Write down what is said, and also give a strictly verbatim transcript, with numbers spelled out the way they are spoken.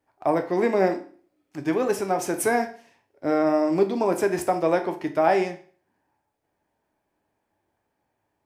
Але коли ми дивилися на все це, ми думали, це десь там далеко в Китаї.